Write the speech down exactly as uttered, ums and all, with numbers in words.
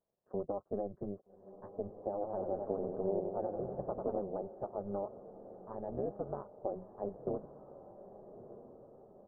for documentaries. I can tell how they're going to go, and at least if I'm going to like it or not. And I know from that point, I don't